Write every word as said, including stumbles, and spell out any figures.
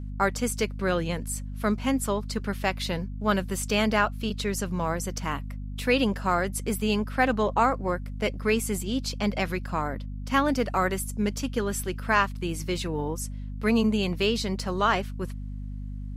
Artistic brilliance, from pencil to perfection. One of the standout features of Mars Attack trading cards is the incredible artwork that graces each and every card. Talented artists meticulously craft these visuals, bringing the invasion to life with